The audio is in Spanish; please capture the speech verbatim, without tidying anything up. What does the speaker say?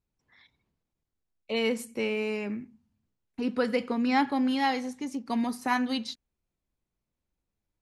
Este, y pues de comida a comida, a veces que sí como sándwich